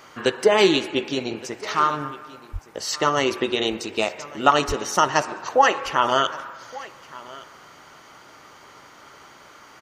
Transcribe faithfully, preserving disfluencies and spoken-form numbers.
The day is beginning to come. The sky is beginning to get lighter. The sun hasn't quite come up.